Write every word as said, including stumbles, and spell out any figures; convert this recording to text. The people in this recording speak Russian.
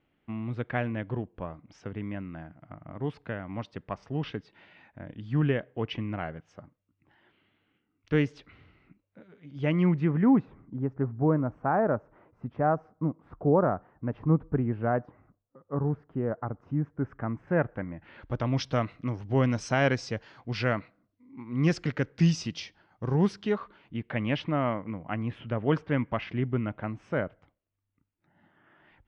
музыкальная группа современная, русская. Можете послушать. Юле очень нравится. То есть я не удивлюсь, если в Буэнос-Айрес сейчас, ну, скоро начнут приезжать русские артисты с концертами, потому что, ну, в Буэнос-Айресе уже несколько тысяч русских, и, конечно, ну, они с удовольствием пошли бы на концерт.